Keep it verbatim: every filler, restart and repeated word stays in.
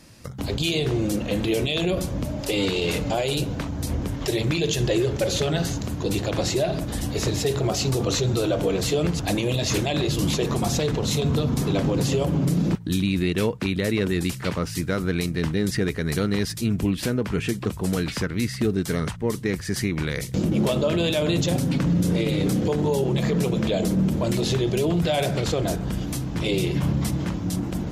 Aquí en, en Río Negro eh, hay tres mil ochenta y dos personas con discapacidad, es el seis coma cinco por ciento de la población. A nivel nacional es un seis coma seis por ciento de la población. Lideró el área de discapacidad de la Intendencia de Canelones, impulsando proyectos como el servicio de transporte accesible. Y cuando hablo de la brecha, eh, pongo un ejemplo muy claro. Cuando se le pregunta a las personas, eh,